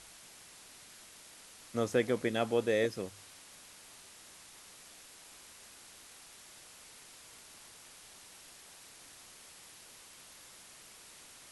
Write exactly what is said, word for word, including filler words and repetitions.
No sé qué opinas vos de eso.